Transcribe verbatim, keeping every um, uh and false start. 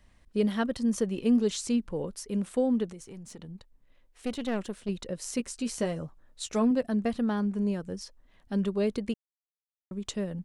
The inhabitants of the English seaports, informed of this incident, fitted out a fleet of sixty sail, stronger and better manned than the others, and awaited the return